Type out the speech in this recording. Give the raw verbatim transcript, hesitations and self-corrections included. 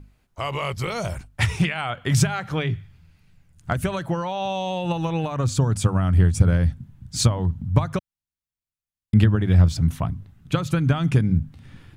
How about that? Yeah, exactly. I feel like we're all a little out of sorts around here today. So buckle and get ready to have some fun. Justin Duncan